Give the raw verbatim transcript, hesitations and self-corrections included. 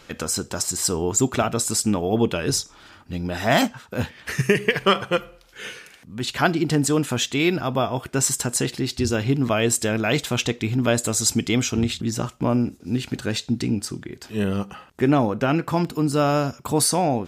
Das, das ist so, so klar, dass das ein Roboter ist. Und denke mir, hä? Ich kann die Intention verstehen, aber auch das ist tatsächlich dieser Hinweis, der leicht versteckte Hinweis, dass es mit dem schon nicht, wie sagt man, nicht mit rechten Dingen zugeht. Ja. Genau, dann kommt unser Croissant.